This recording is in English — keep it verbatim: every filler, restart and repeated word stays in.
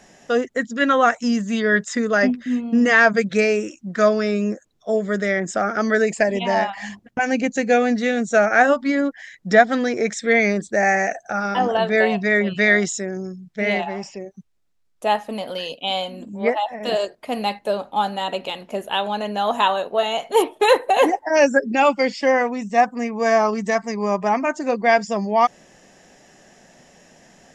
So it's been a lot easier to like Hmm. navigate going over there. And so I'm really excited that Yeah, I finally get to go in June. So I hope you definitely experience that I um love very, that for very, very you. soon. Very, very Yeah, soon. definitely. And we'll have Yes. to connect o- on that again because I want to know how it went. Yes. No, for sure. We definitely will. We definitely will. But I'm about to go grab some water.